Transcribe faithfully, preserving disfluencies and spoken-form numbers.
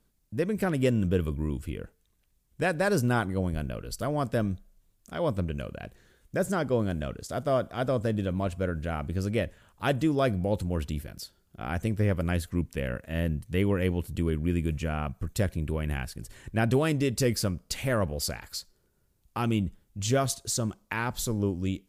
they've been kind of getting a bit of a groove here. That that is not going unnoticed. I want them, I want them to know that. That's not going unnoticed. I thought I thought they did a much better job because, again, I do like Baltimore's defense. I think they have a nice group there, and they were able to do a really good job protecting Dwayne Haskins. Now, Dwayne did take some terrible sacks. I mean, just some absolutely